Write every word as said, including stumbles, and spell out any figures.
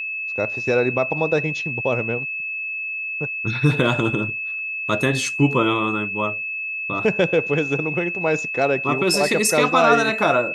Os caras fizeram ali mais pra mandar a gente embora mesmo. Pra ter a desculpa, né, mandar embora. Tá. Pois é, eu não aguento mais esse cara aqui. Mas Vou pensa falar que que é por isso que é a causa da parada, né, ele. cara?